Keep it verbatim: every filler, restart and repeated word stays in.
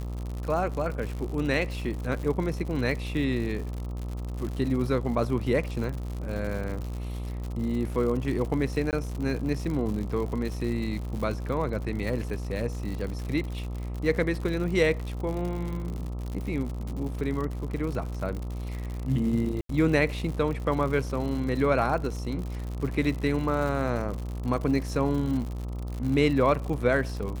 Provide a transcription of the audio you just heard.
Claro, claro, cara. Tipo, o Next... Eu comecei com o Next porque ele usa com base o React, né? É... E foi onde eu comecei nesse, nesse mundo. Então eu comecei com o basicão, H T M L, C S S, JavaScript. E acabei escolhendo o React como, enfim, o, o framework que eu queria usar, sabe? Uhum. E, e o Next, então, tipo, é uma versão melhorada, assim, porque ele tem uma, uma conexão melhor com o Vercel.